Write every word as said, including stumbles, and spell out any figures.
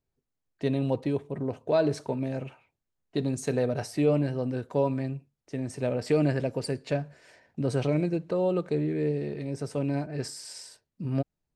tienen motivos por los cuales comer, tienen celebraciones donde comen, tienen celebraciones de la cosecha. Entonces, realmente todo lo que vive en esa zona es